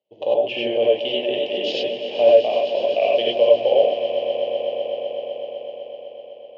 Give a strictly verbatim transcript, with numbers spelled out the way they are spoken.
趕住去基地記城，太大台打呢個波。